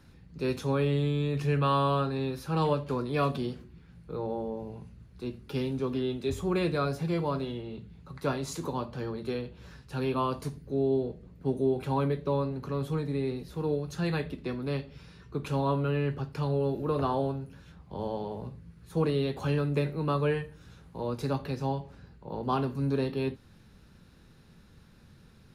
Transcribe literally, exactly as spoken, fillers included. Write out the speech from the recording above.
이제 저희 둘만의 살아왔던 이야기, 어, 이제 개인적인 이제 소리에 대한 세계관이 각자 있을 것 같아요. 이제 자기가 듣고 보고 경험했던 그런 소리들이 서로 차이가 있기 때문에 그 경험을 바탕으로 우러나온 어, 소리에 관련된 음악을 어, 제작해서 어, 많은 분들에게